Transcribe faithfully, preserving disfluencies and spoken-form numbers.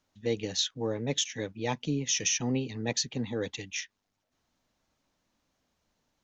Vegas were a mixture of Yaqui, Shoshone, and Mexican heritage.